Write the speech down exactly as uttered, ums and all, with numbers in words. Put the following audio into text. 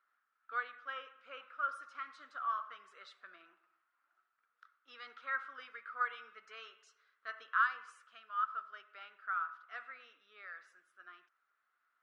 Gordy play, paid close attention to all things Ishpeming, even carefully recording the date that the ice came off of Lake Bancroft every year since the nineteenth.